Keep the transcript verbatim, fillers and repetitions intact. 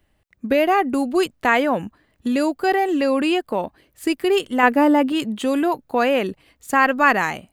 ᱵᱮᱲᱟ ᱰᱩᱵᱩᱡ ᱛᱟᱭᱚᱢ ᱞᱟᱹᱣᱠᱟᱹ ᱨᱮᱱ ᱞᱟᱹᱣᱲᱤᱭᱟᱹ ᱠᱚ ᱥᱤᱠᱲᱤᱡ ᱞᱟᱜᱟ ᱞᱟᱹᱜᱤᱫ ᱡᱳᱞᱳᱜ ᱠᱚᱭᱮᱞ ᱥᱟᱨᱵᱟᱨ ᱟᱭ ᱾